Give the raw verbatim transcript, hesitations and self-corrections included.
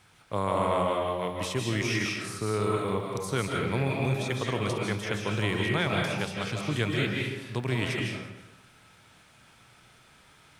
беседующих с пациентами. Но мы все подробности прямо сейчас у Андрея узнаем. Сейчас в нашей студии. Андрей, добрый вечер.